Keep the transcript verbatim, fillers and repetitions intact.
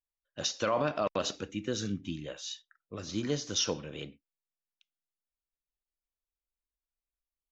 Es troba a les Petites Antilles: les illes de Sobrevent.